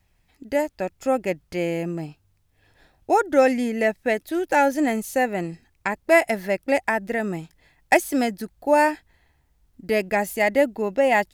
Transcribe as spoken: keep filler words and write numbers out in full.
ɖe tɔtrɔ geɖe me. Woɖoli le ƒe two thousand seven akpe eve kple adre me esime dukɔa ɖe ga sia ɖe go be